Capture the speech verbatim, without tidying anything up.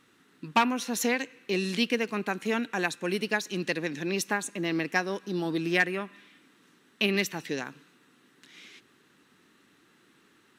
Vamos a ser el dique de contención a las políticas intervencionistas en el mercado inmobiliario en esta ciudad.